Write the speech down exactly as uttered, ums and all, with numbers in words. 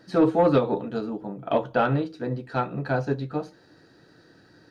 zur Vorsorgeuntersuchung, auch dann nicht, wenn die Krankenkasse die Kosten